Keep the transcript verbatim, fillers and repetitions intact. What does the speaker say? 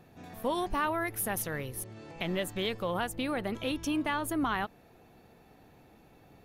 full power accessories, and this vehicle has fewer than eighteen thousand miles.